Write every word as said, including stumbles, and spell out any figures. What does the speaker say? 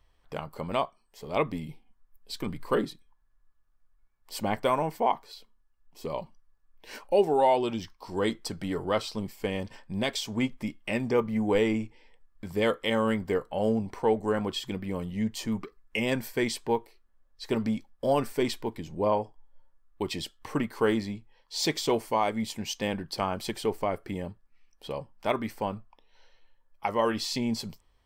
down coming up. So that'll be, it's going to be crazy. SmackDown on Fox. So overall, it is great to be a wrestling fan. Next week, the N W A, they're airing their own program, which is going to be on YouTube and Facebook. It's going to be on Facebook as well, which is pretty crazy. six oh five Eastern Standard Time, six oh five p m So that'll be fun. I've already seen some